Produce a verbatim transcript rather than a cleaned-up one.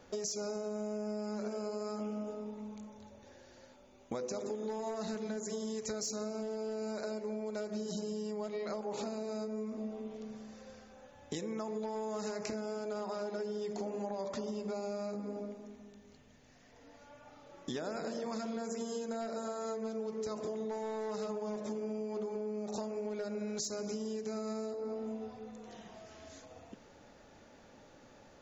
واتقوا الله الذي تساءلون به والأرحام إن الله كان عليكم رقيبا يا أيها الذين آمنوا اتقوا الله وقولوا قولا سديدا